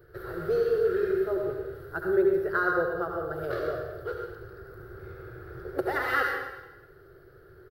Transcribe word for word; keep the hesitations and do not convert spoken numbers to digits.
I'm really, really focused. I can make this eyeball pop on my head. Look.